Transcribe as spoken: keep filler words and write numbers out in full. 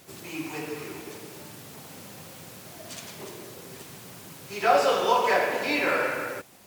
be with you. He doesn't look at Peter